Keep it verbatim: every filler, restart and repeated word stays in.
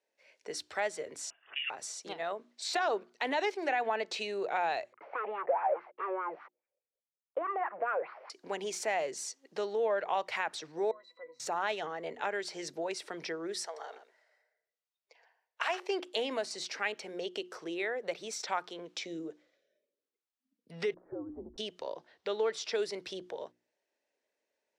this presence, us, you yeah. know? So another thing that I wanted to, uh, in that verse, when he says, the Lord, all caps, roars from Zion and utters his voice from Jerusalem, I think Amos is trying to make it clear that he's talking to the chosen people, the Lord's chosen people.